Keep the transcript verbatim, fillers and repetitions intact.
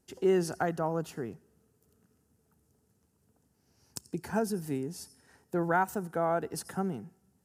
is idolatry. Because of these, the wrath of God is coming.